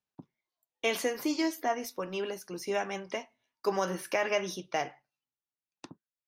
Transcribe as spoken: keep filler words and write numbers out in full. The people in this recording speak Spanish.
El sencillo está disponible exclusivamente como descarga digital.